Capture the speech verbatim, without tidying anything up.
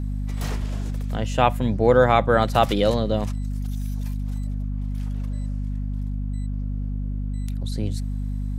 Nice shot from Border Hopper on top of yellow, though. We'll see. Just